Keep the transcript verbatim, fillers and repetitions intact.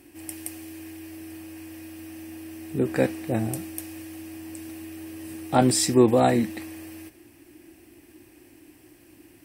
Look at uh, unsupervised